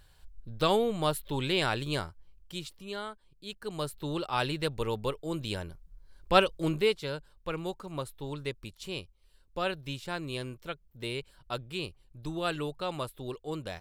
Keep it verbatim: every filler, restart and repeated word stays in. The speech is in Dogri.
द'ऊं मस्तूलें आह्‌लियां किश्तियाँ इक मस्तूल आह्‌ली दे बरोबर होंदियां न, पर उं'दे च प्रमुख मस्तूल दे पिच्छें, पर दिशा नियंत्रक दे अग्गें दूआ लौह्‌का मस्तूल होंदा ऐ।